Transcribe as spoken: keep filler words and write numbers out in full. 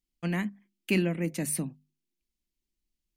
que lo rechazó.